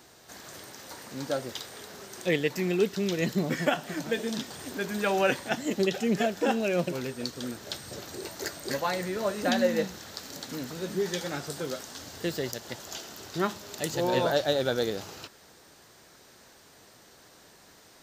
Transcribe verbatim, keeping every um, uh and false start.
Ini tahu sih. Eh, letin ngeluh tung mere. Letin, letin jauh mere. Letin nggak tung mere. Oh, letin tung mere. Bapak ini video sih saya lagi deh. Hmm, itu video kan asal tuh gak? Itu saya set ke. Hah? Saya set. Saya saya saya bagai gitu.